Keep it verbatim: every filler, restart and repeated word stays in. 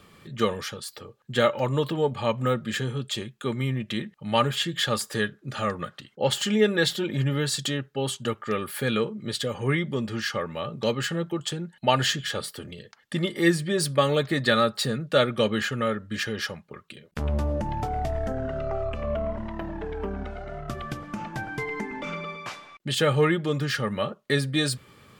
জনস্বাস্থ্য, যার অন্যতম ভাবনার বিষয় হচ্ছে কমিউনিটির মানসিক স্বাস্থ্যের ধারণাটি। অস্ট্রেলিয়ান ন্যাশনাল ইউনিভার্সিটির পোস্ট ডক্টরাল ফেলো মিস্টার হরিবন্ধু শর্মা গবেষণা করছেন মানসিক স্বাস্থ্য নিয়ে। তিনি এসবিএস বাংলাকে জানাচ্ছেন তার গবেষণার বিষয় সম্পর্কে। Mister হরিবন্ধু Sharma, SBS